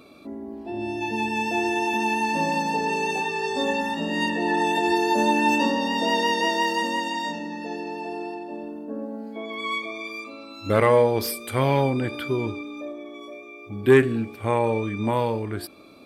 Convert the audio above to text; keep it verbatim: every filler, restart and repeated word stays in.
بر آستان تو دل پایمال